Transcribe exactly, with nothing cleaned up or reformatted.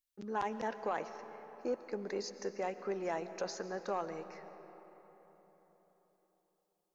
Ymlaen â'r gwaith, heb gymryd dyddiau gwyliau dros y Nadolig.